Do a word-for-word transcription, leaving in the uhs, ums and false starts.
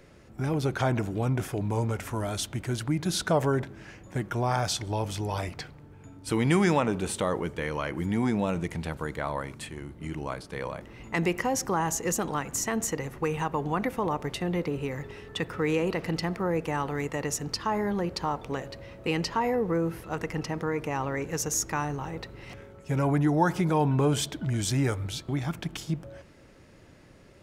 That was a kind of wonderful moment for us because we discovered that glass loves light. So we knew we wanted to start with daylight. We knew we wanted the Contemporary Gallery to utilize daylight. And because glass isn't light sensitive, we have a wonderful opportunity here to create a Contemporary Gallery that is entirely top lit. The entire roof of the Contemporary Gallery is a skylight. You know, when you're working on most museums, we have to keep